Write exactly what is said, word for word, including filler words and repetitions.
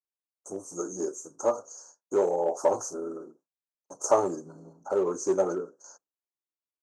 竹子的叶子，它有防止苍蝇，还有一些那个